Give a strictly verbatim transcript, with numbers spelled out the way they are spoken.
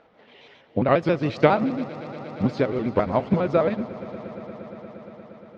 Und als er sich dann, muss ja irgendwann auch mal sein,